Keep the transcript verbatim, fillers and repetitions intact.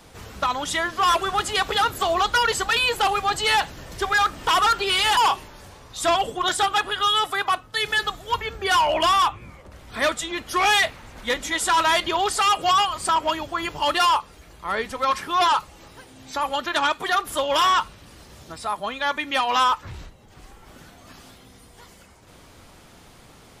大龙先抓，微波机也不想走了，到底什么意思啊？微波机这不要打到底？小虎的伤害配合恶匪把对面的波比秒了，还要继续追。岩雀下来留沙皇，沙皇有位移跑掉，而这不要撤，沙皇这里好像不想走了，那沙皇应该要被秒了。